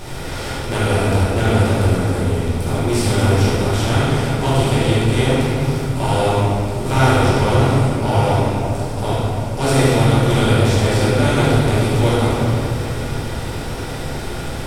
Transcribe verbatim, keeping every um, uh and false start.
a misszionáriusoknak sem, akik egyébként a városban a, a, azért vannak különleges helyzetben, mert nekik voltak